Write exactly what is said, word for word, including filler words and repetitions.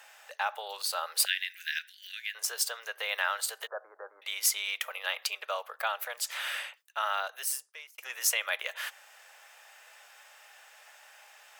Apple's um, sign-in with Apple login system that they announced at the W W D C twenty nineteen Developer Conference. Uh, this is basically the same idea.